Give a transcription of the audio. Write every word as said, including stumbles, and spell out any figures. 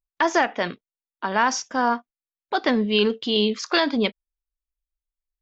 A zatem Alaska, potem wilki, wsklętnie